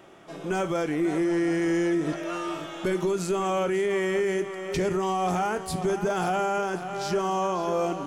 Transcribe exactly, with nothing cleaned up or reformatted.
نبرید، بگذارید که راحت بدهد جان.